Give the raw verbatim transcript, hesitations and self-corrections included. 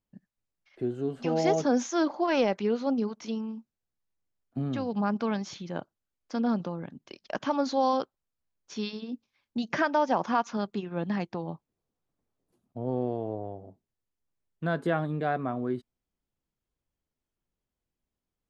比如有些说，城市会耶，比如说牛津，嗯就蛮多人骑的，真的很多人。呃他们说骑，你看到脚踏车比人还多。哦，那这样应该蛮危险。